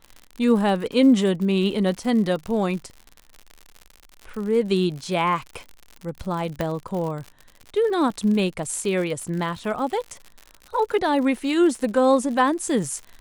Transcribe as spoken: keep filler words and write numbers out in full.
You have injured me in a tender point." "Prithee, Jack," replied Belcour, "do not make a serious matter of it. How could I refuse the girl's advances,